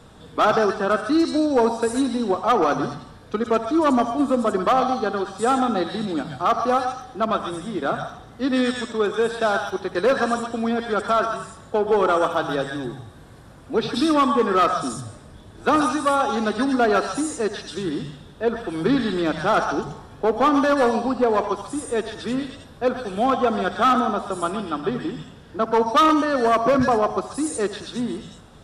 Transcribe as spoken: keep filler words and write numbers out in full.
Baada ya utaratibu wa usaili wa awali, tulipatiwa mafunzo mbalimbali yanayohusiana na elimu ya afya na mazingira ili kutuwezesha kutekeleza majukumu yetu ya kazi kwa ubora wa hali ya juu. Mheshimiwa mgeni rasmi, Zanzibar ina jumla ya C H V elfu mbili mia tatu, kwa upande wa Unguja wapo C H V elfu moja mia tano na themanini na mbili na kwa upande wa Pemba wapo C H V